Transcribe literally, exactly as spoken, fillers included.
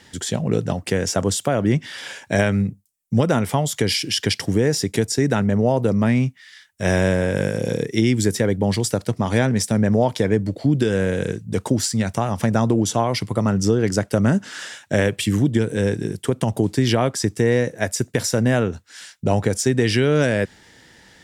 Là, donc, euh, ça va super bien. Euh, moi, dans le fond, ce que je, ce que je trouvais, c'est que, tu sais, dans le mémoire de main, euh, et vous étiez avec Bonjour Startup Montréal, mais c'est un mémoire qui avait beaucoup de, de co-signataires, enfin d'endosseurs, je ne sais pas comment le dire exactement. Euh, puis vous, de, euh, toi, de ton côté, Jacques, c'était à titre personnel. Donc, tu sais, déjà... Euh,